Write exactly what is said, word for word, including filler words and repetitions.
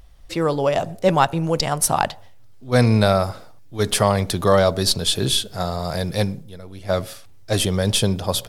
If you're a lawyer, there might be more downside. When uh, we're trying to grow our businesses, uh, and, and you know we have, as you mentioned, hosp-